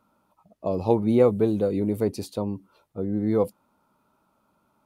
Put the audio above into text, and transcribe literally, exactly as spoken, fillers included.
Uh, how we have built a unified system, uh, we have